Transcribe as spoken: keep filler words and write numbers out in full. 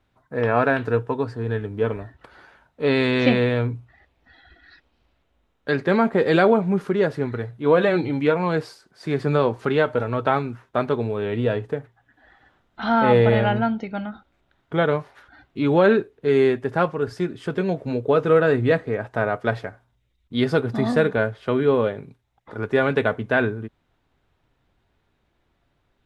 Eh, ahora dentro de poco se viene el invierno. Sí. Eh, el tema es que el agua es muy fría siempre. Igual en invierno es, sigue siendo fría, pero no tan, tanto como debería, ¿viste? Ah, por el Eh, Atlántico, ¿no? claro. Igual eh, te estaba por decir, yo tengo como cuatro horas de viaje hasta la playa. Y eso que estoy Ah, cerca, yo vivo en relativamente capital.